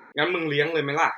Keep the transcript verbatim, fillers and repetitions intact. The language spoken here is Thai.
งั้นมึงเลี้ยงเลยไหมล่ะ